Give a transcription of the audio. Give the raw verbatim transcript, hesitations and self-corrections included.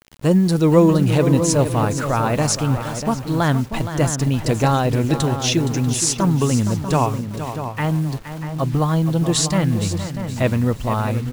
Then to the rolling heaven itself I cried, asking what lamp had destiny to guide her little children stumbling in the dark, and, a blind understanding, heaven replied,